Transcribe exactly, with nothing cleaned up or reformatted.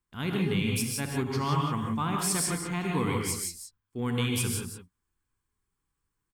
Item names that were drawn from five separate categories. Four names of